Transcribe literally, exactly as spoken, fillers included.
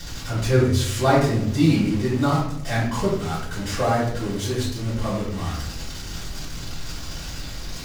until his flight indeed did not and could not contrive to exist in the public mind.